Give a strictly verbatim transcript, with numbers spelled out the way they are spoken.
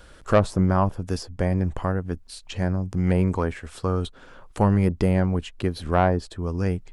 Across the mouth of this abandoned part of its channel, the main glacier flows, forming a dam which gives rise to a lake.